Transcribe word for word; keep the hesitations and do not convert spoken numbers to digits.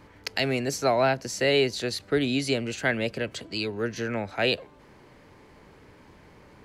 I mean, this is all I have to say. It's just pretty easy. I'm just trying to make it up to the original height.